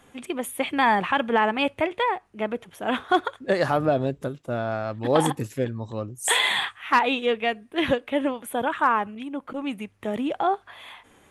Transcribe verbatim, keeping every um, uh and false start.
دي بس احنا الحرب العالمية التالتة جابته بصراحة. ايه يا حبيبي، عملت تالتة بوظت الفيلم خالص. حقيقي بجد. كانوا بصراحة عاملينه كوميدي بطريقة